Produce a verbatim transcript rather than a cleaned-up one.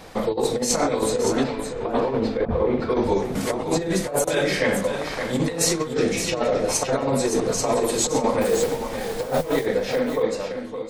მესამე ოცეული პარლამენტის ინსპექტორი კოგოვის დაწყების შემდეგ ინტენსიურ რეჟიმში ჩატარდა საგამოძიებო და საპროცესო მოქმედებები. დაახლოებით შემთხვევით